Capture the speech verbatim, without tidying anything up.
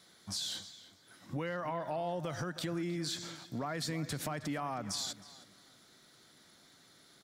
Where are all the Hercules rising to fight the odds?